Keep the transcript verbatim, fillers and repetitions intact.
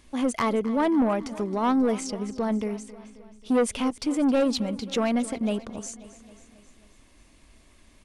has added one more to the long list of his blunders. He has kept his engagement to join us at Naples.